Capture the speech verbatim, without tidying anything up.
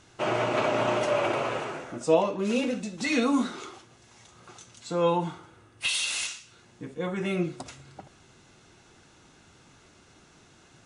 That's all that we needed to do. So if everything